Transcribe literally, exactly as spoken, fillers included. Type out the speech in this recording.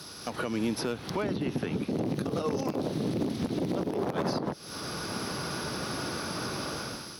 Now coming into, where do you think? Cologne. Lovely place.